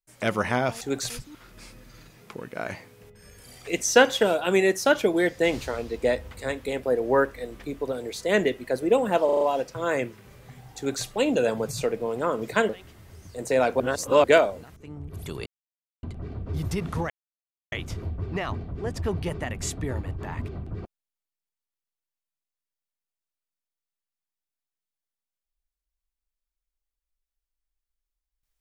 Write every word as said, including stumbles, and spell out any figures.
ever have. To ex Poor guy. It's such a, I mean, it's such a weird thing trying to get gameplay to work and people to understand it, because we don't have a lot of time to explain to them what's sort of going on. We kind of, and say like, well, let's go. Nothing to it. You did great. Now, let's go get that experiment back.